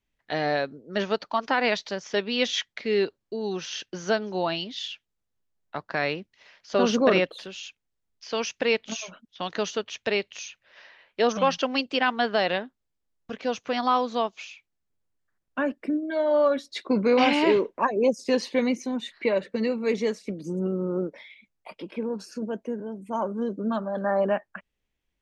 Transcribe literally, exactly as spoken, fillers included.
Ah, mas vou-te contar esta. Sabias que os zangões, ok, são São os os gordos. pretos, são os pretos, Ah, são aqueles todos pretos. Eles sim. gostam muito de tirar madeira porque eles põem lá os ovos. Ai, que nojo, desculpa, eu acho. É, Eu, ai, esses, esses para mim são os piores. Quando eu vejo esses tipo. Zzz, é que aquilo se bater das asas de uma maneira.